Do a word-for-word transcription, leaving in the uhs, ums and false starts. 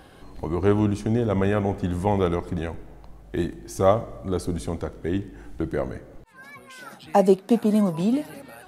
On veut révolutionner la manière dont ils vendent à leurs clients. Et ça, la solution TACPay le permet. Avec P P L Mobile,